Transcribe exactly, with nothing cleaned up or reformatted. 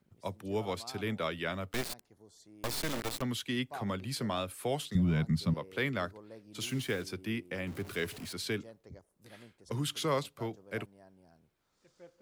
og bruger vores talenter og hjerner bedst. Og selvom der så måske ikke kommer lige så meget forskning ud af den, som var planlagt, så synes jeg altså, at det er en bedrift i sig selv. Og husk så også på, at